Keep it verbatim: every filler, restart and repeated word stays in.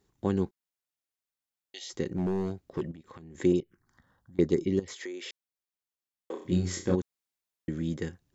On occasions that more could be conveyed via the illustration being spelled to the reader.